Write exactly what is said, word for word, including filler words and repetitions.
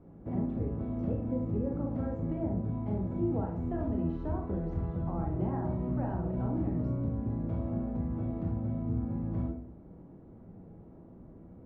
Entry. Take this vehicle for a spin and see why so many shoppers are now proud owners.